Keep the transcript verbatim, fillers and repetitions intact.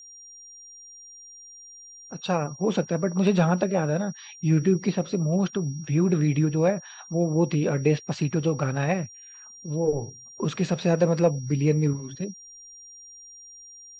अच्छा, हो सकता है, बट मुझे जहां तक याद है ना, यूट्यूब की सबसे मोस्ट व्यूड वीडियो जो है वो वो थी डेस्पासीटो जो गाना है वो, उसके सबसे ज्यादा मतलब बिलियन में व्यूज थे.